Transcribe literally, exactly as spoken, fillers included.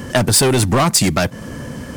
episode is brought to you by